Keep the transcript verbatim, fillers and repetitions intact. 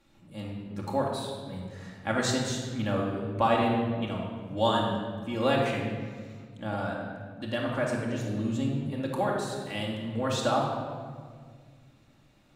in the courts. I mean, ever since, you know, Biden, you know, won the election, uh, the Democrats have been just losing in the courts, and more stuff